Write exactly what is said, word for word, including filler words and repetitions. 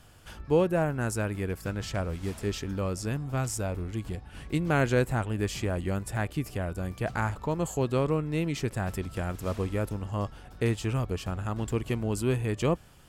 با در نظر گرفتن شرایطش لازم و ضروریه. این مرجع تقلید شیعیان تاکید کردن که احکام خدا رو نمیشه تعطیل کرد و باید اونها اجرا بشن، همونطور که موضوع حجاب